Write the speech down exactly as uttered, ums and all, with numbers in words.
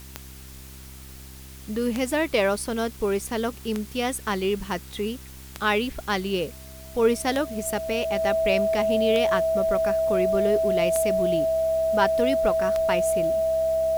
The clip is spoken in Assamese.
দুহেজাৰ তেৰ চনত পৰিচালক ইমতিয়াজ আলীৰ ভাতৃ আৰিফ আলীয়ে পৰিচালক হিচাপে এটা প্ৰেম কাহিনীৰে আত্মপ্ৰকাশ কৰিবলৈ ওলাইছে বুলি বাতৰি প্ৰকাশ পাইছিল।